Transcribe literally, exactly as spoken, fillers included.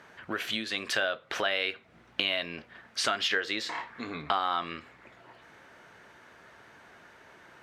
refusing to play in Suns jerseys. Mm-hmm. Um,